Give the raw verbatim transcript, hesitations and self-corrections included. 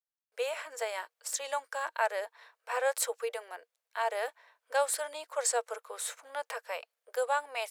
बे हानजाया श्रीलंका आरो भारत सौफैदोंमोन आरो गावसोरनि खरसाफोरखौ सुफुंनो थाखाय गोबां मेच